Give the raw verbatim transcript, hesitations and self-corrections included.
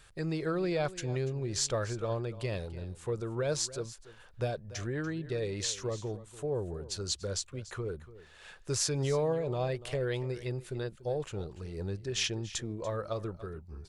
In the early afternoon we started on again, and for the rest of that dreary day struggled forwards as best we could, the Signor and I carrying the Infinite alternately in addition to our other burdens.